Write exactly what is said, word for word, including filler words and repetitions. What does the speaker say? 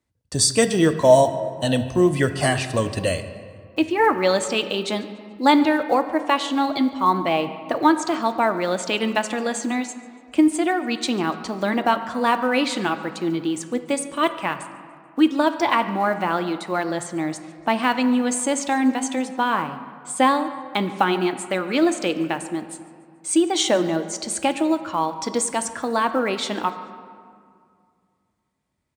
to schedule your call and improve your cash flow today. If you're a real estate agent, lender, or professional in Palm Bay that wants to help our real estate investor listeners, consider reaching out to learn about collaboration opportunities with this podcast. We'd love to add more value to our listeners by having you assist our investors buy, sell, and finance their real estate investments. See the show notes to schedule a call to discuss collaboration opportunities.